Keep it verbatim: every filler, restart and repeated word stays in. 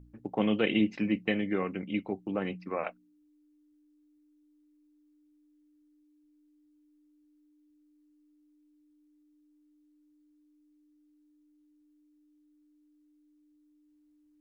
bu konuda eğitildiklerini gördüm ilkokuldan itibaren.